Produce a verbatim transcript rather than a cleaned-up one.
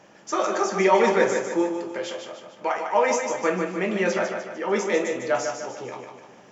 So, because we always go and go to pet shop, but always, for many years, right, it always ends in just walking out.